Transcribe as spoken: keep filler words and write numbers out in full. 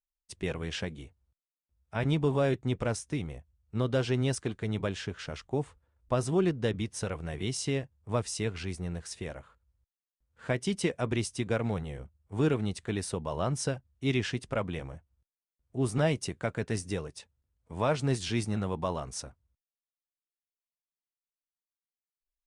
Первые шаги. Они бывают непростыми, но даже несколько небольших шажков позволит добиться равновесия во всех жизненных сферах. Хотите обрести гармонию, выровнять колесо баланса и решить проблемы? Узнайте, как это сделать. Важность жизненного баланса.